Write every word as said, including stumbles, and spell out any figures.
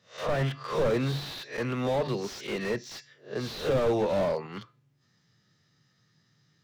find coins and models in it, and so on.